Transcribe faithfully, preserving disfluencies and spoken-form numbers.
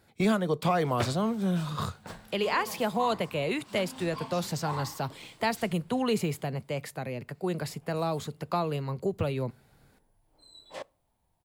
Ihan niinku Thaimaassa. Se on... Eli S ja H tekee yhteistyötä tuossa sanassa. Tästäkin tuli siis tänne tekstari, eli kuinka sitten lausutte kalliimman kuplajuon...